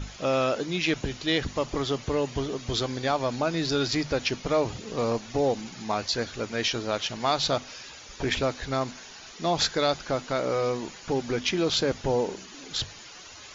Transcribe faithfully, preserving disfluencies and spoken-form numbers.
Uh, nižje pri tleh pa pravzaprav bo, bo zamenjava manj izrazita, čeprav uh, bo malce hladnejša zračna masa prišla k nam. No, skratka, ka, uh, pooblačilo se je po